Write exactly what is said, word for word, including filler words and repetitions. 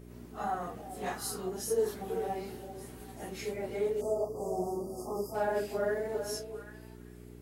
Um, yeah, so this is my entry I did on five words.